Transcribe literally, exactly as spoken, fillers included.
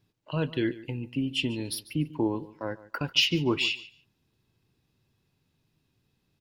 Other indigenous people are Kacchiwushi.